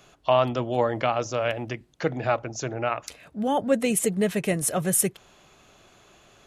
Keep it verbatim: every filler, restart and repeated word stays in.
on the war in Gaza, and it couldn't happen soon enough. What would the significance of a security